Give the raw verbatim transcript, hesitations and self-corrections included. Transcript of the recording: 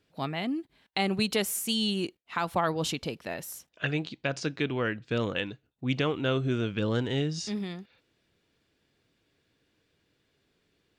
woman. And we just see how far will she take this. I think that's a good word, villain. We don't know who the villain is. Mm-hmm.